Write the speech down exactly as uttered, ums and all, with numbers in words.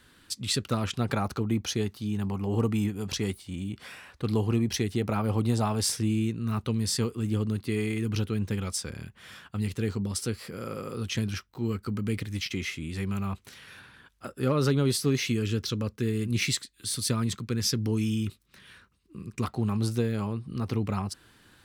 Když se ptáš na krátkodobý přijetí nebo dlouhodobý přijetí, to dlouhodobý přijetí je právě hodně závislý na tom, jestli lidi hodnotí dobře tu integraci. A v některých oblastech uh, začínají trošku jakoby být kritičtější, zejména jo, zajímavý slyší, že třeba ty nižší sociální skupiny se bojí tlaku na mzdy, jo, na trhu práce.